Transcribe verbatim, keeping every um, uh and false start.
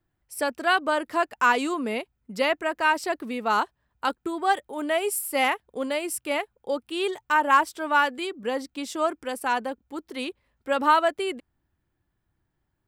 सत्रह वर्षक आयुमे जयप्रकाशक विवाह अक्टूबर उन्नैस सए उन्नैस केँ ओकील आ राष्ट्रवादी ब्रजकिशोर प्रसादक पुत्री प्रभावती देवी